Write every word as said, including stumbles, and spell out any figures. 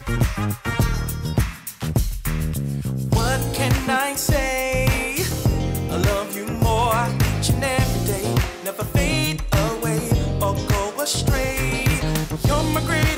What can I say? I love you more each and every day. Never fade away or go astray. You're my greatest